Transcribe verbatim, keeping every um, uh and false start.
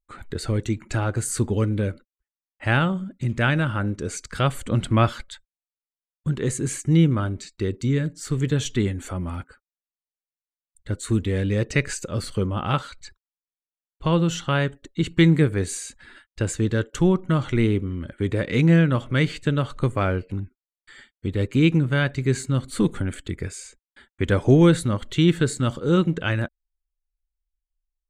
des heutigen Tages zugrunde. Herr, in deiner Hand ist Kraft und Macht, und es ist niemand, der dir zu widerstehen vermag. Dazu der Lehrtext aus Römer acht. Paulus schreibt: Ich bin gewiss, dass weder Tod noch Leben, weder Engel noch Mächte noch Gewalten, weder Gegenwärtiges noch Zukünftiges, weder Hohes noch Tiefes noch irgendeine